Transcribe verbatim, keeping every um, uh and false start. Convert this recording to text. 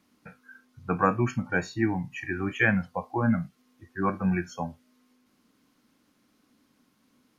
с добродушно красивым, чрезвычайно спокойным и твердым лицом.